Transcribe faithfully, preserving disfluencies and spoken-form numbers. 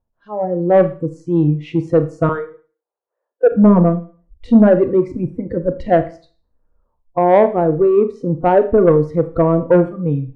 "How I love the sea," she said, sighing. "But, Mamma, tonight it makes me think of a text. 'All thy waves and thy billows have gone over me.'